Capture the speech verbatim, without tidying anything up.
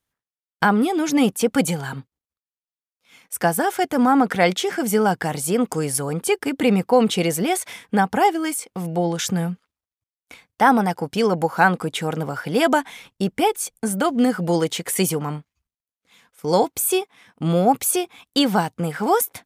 а мне нужно идти по делам». Сказав это, мама-крольчиха взяла корзинку и зонтик и прямиком через лес направилась в булочную. Там она купила буханку черного хлеба и пять сдобных булочек с изюмом. Флопси, Мопси и Ватный хвост